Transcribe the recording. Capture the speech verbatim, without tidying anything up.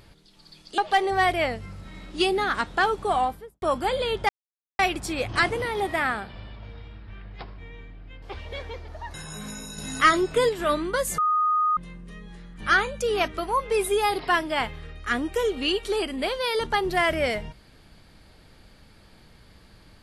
இப்ப பண்ணுவாரு. ஏன்னா அப்பாவுக்கு ஆபீஸ் போக லேட் ஆயிடுச்சு, அதனாலதான். அங்கிள் ரொம்ப ஆன்ட்டி எப்பவும் பிஸியா இருப்பாங்க. அங்கிள் வீட்ல இருந்தே வேலை பண்றாரு.